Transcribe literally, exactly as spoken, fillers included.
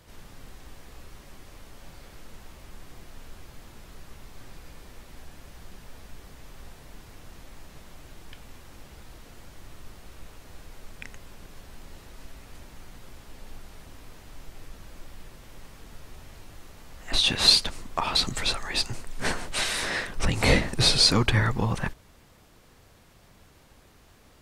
It's just awesome for some reason. Like, this is so terrible that